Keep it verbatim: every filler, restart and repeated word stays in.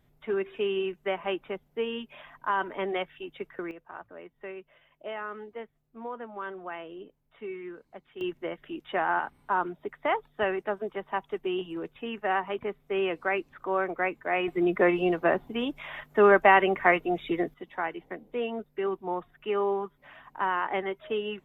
to achieve their H S C um, and their future career pathways. So um, there's more than one way to achieve their future um, success. So it doesn't just have to be you achieve a H S C, a great score and great grades, and you go to university. So we're about encouraging students to try different things, build more skills, uh, and achieve